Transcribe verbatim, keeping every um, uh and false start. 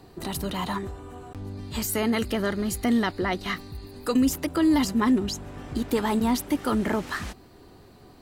Mientras duraron. Ese en el que dormiste en la playa, comiste con las manos y te bañaste con ropa.